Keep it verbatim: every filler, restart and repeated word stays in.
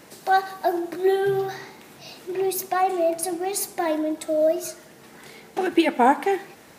But a blue, blue Spider-Man, it's a real Spider-Man toys. What about Peter Parker?